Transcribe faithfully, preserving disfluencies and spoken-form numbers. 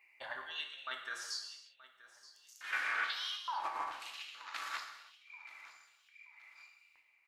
Yeah, I really don't like this. Like this.